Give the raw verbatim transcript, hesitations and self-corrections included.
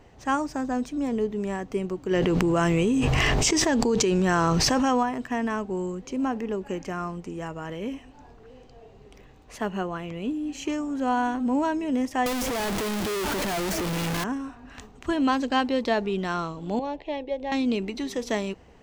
Sao sao sao chim nhà nuôi tụi nhà tiền bốc là được bùa vậy. Xí xa cô chị nhau, sao phải quay khăn nào cô, chỉ mà biết lâu cái trong thì ya bà đấy. Sao phải quay rồi, siêu ra, mỗi ngày mình sai sai tiền đồ cái thảo sinh na. Phải mà cái biểu giá bị nào, mỗi ngày cái biểu giá này bị tu sạch